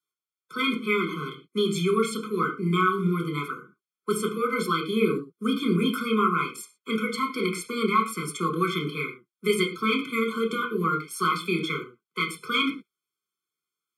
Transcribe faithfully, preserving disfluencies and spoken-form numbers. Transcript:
Planned Parenthood needs your support now more than ever. With supporters like you, we can reclaim our rights and protect and expand access to abortion care. Visit planned parenthood dot org slash future. That's Planned